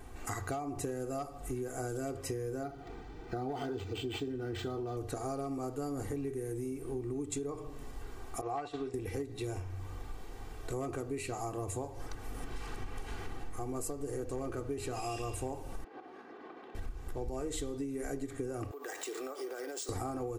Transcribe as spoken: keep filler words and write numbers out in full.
أحكامتها هي آدابتها يعني واحد حشيشنا إن شاء الله تعالى ما دام حلق هذه والوجرة العاشر ذي الحجة توانك بيش عرفة أما صدق توانك بيش عرفة فضائش ودي أجر كذا نقول حجرنا إلى سبحانه وتعالى